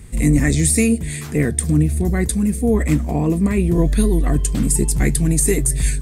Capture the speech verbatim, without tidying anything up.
And as you see, they are twenty-four by twenty-four, and all of my Euro pillows are twenty-six by twenty-six.